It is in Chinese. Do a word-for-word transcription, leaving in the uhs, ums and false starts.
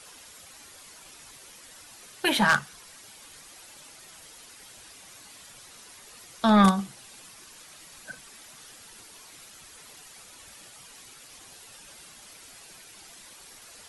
为啥？嗯。